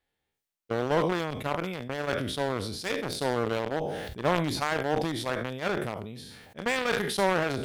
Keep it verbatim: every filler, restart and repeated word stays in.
They're a locally owned company, and May Electric Solar is the safest solar available. They don't use high voltage like many other companies. And May Electric Solar has a